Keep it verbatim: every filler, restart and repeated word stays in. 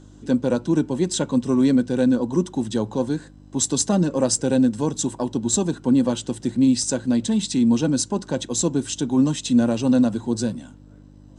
temperatury powietrza kontrolujemy tereny ogródków działkowych, pustostany oraz tereny dworców autobusowych, ponieważ to w tych miejscach najczęściej możemy spotkać osoby w szczególności narażone na wychłodzenia.